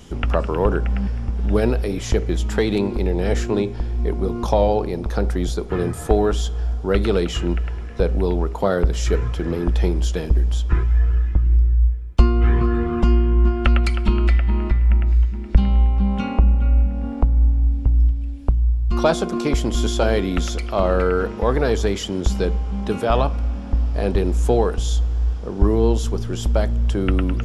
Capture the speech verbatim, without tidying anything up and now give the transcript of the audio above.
the proper order. When a ship is trading internationally, it will call in countries that will enforce regulation that will require the ship to maintain standards. Classification societies are organizations that develop and enforce rules with respect to